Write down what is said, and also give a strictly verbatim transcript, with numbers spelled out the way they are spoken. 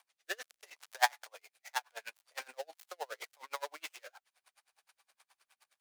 This exactly happened in an old story from Norwegia.